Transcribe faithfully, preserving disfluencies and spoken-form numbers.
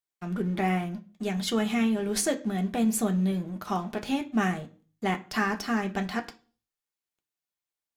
ความรุนแรงยังช่วยให้รู้สึกเหมือนเป็นส่วนหนึ่งของประเทศใหม่และท้าทายบรรทัด